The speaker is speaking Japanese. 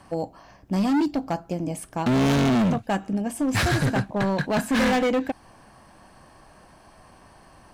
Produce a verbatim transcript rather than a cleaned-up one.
こう悩みとかっていうんですか、うん、とかっていうのがそうストレスがこう忘れられるか